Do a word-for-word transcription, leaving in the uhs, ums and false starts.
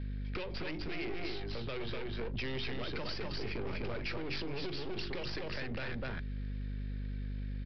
got to the, to the ears of those, those uh, Jewish, like gossip, if you like, like Jewish gossip came back.